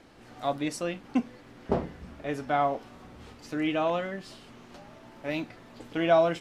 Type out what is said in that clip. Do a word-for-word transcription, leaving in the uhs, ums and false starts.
obviously, is about three dollars, I think, three dollars